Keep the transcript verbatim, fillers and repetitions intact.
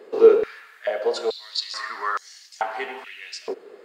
The political forces who were campaigning for